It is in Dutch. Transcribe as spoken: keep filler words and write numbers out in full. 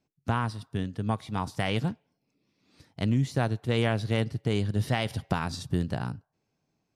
basispunten maximaal stijgen. En nu staat de tweejaarsrente tegen de vijftig basispunten aan.